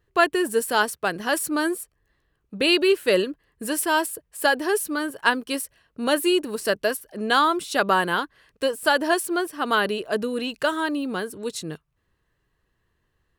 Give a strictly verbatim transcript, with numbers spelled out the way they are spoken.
پتہٕ زٕ ساس پنداہَس منٛز بیبی فلم زٕ ساس سداہَس منٛز امہِ کِس مزید وُصعتس نام شبانہ تہٕ سداہَس منٛز ہماری ادھوری کہانی منٛز وٕچھنہٕ۔